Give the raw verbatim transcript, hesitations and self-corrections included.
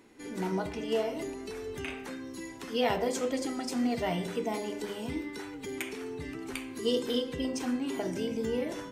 नमक लिया है, ये आधा छोटा चम्मच हमने राई के दाने लिए हैं, ये एक पिंच हमने हल्दी ली है